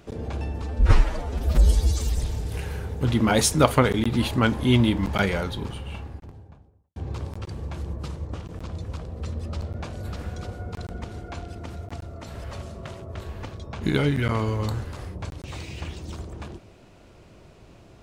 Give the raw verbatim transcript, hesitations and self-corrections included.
Und die meisten davon erledigt man eh nebenbei, also. Ja, ja.